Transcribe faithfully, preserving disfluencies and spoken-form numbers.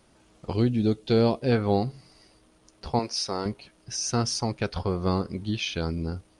Rue du Docteur Eyvans, trente-cinq, cinq cent quatre-vingts Guichen